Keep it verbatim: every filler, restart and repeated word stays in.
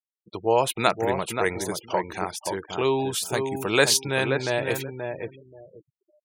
the Wasp, and that pretty much brings this podcast to a close. Thank you for listening.